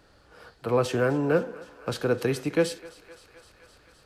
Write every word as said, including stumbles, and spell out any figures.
relacionant-ne les característiques